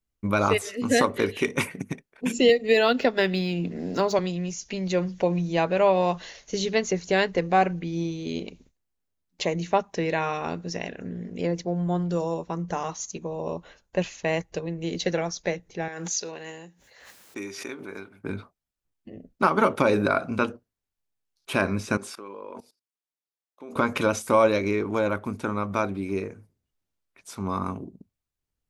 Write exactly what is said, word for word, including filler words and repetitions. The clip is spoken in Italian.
imbarazzo, non so perché. Sì, è vero, anche a me mi, non lo so, mi, mi spinge un po' via, però se ci pensi effettivamente Barbie, cioè di fatto era, cos'era? Era tipo un mondo fantastico, perfetto, quindi cioè, te lo aspetti la canzone. Sì, sì, è vero, è vero. Mm. No, però poi da, da- cioè, nel senso, comunque anche la storia che vuole raccontare una Barbie che, insomma,